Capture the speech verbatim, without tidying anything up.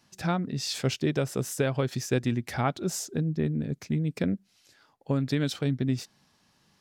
haben. Ich verstehe, dass das sehr häufig sehr delikat ist in den äh, Kliniken und dementsprechend bin ich